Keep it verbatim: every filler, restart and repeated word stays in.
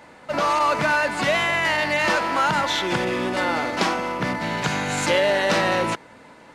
Много денег, машина.